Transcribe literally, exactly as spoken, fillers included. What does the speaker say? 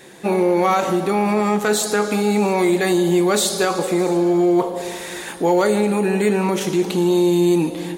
واحد فاستقيموا إليه واستغفروه وويل للمشركين